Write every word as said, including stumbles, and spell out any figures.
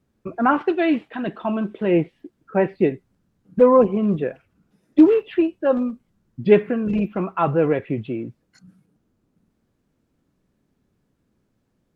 I'm asking a very kind of commonplace question. The Rohingya, do we treat them differently from other refugees?